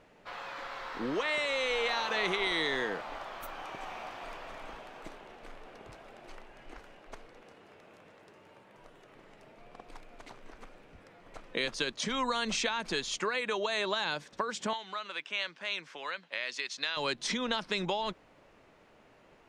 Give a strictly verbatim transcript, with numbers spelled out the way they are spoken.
Way out of here. It's a two-run shot to straightaway left. First home run of the campaign for him, as it's now a two nothing ball.